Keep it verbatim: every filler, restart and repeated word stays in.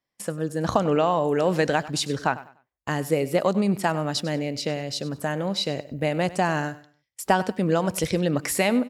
אבל זה נכון, הוא לא, הוא לא עובד רק בשבילך. אז זה עוד ממצא ממש מעניין ש, שמצאנו, שבאמת הסטארט-אפים לא מצליחים למקסם